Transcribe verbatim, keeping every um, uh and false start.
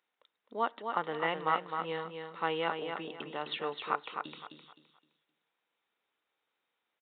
What are the landmarks near Paya Ubi Industrial Park E?